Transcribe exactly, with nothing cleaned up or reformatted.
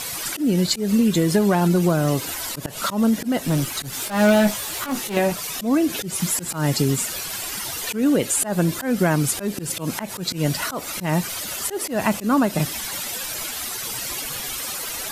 community of leaders around the world with a common commitment to fairer, healthier, more inclusive societies. Through its seven programs focused on equity and healthcare, socioeconomic